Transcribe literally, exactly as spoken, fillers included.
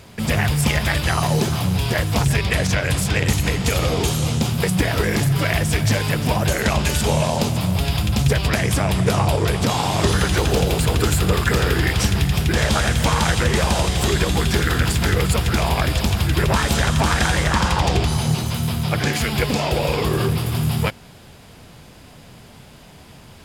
Depths you never know, their fascinations lead me to mysterious passages that wander on this world. The place of no return, in the walls of this inner cage, living and far beyond freedom within an experience of light. Revive them finally out, unleashing the power.